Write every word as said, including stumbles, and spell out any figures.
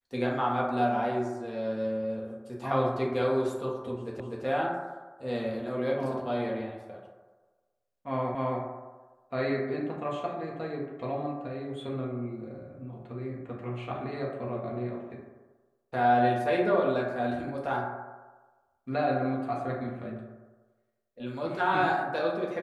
تجمع مبلغ، عايز آه، تتحاول اه تتجوز، تخطب، بت- بتاع آه، الأولويات اه بتتغير يعني فعلا. اه اه طيب انت ترشح لي ايه؟ طيب طالما انت ايه وصلنا للنقطة دي، انت ترشح لي ايه اتفرج عليه او كده؟ كللفايدة ولا كللمتعة؟ لا، المتعة، سيبك من الفايدة. المتعة، انت قلت بتحب